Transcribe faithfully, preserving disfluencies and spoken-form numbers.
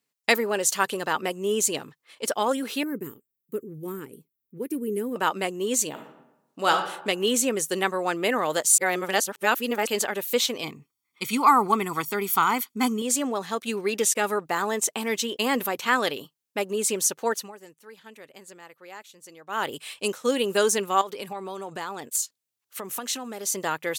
Everyone is talking about magnesium. It's all you hear about. But why? What do we know about magnesium? Well, magnesium is the number one mineral that Sarah and Vanessa are deficient in. If you are a woman over thirty-five, magnesium will help you rediscover balance, energy, and vitality. Magnesium supports more than three hundred enzymatic reactions in your body, including those involved in hormonal balance. From functional medicine doctors